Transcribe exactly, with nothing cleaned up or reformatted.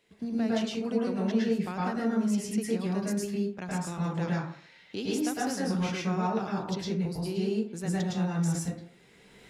Či kvůli tomu, že jí v pátém měsíci těhotenství praskla voda. Její stav se zhoršoval a o tři dny později zemřela na sebe.